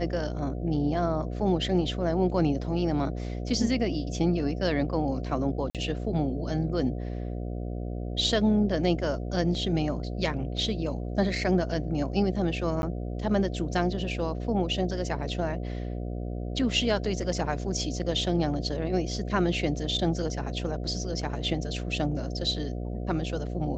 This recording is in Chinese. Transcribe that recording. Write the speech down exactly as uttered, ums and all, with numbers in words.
那个，呃，你要父母生你出来问过你的同意了吗？其实这个以前有一个人跟我讨论过，就是父母无恩论。生的那个恩是没有，养是有，但是生的恩没有，因为他们说他们的主张就是说，父母生这个小孩出来，就是要对这个小孩负起这个生养的责任，因为是他们选择生这个小孩出来，不是这个小孩选择出生的，这是他们说的父母